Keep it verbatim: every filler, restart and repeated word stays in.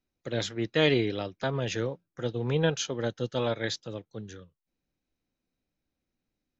Presbiteri i l'altar major predominen sobre tota la resta del conjunt.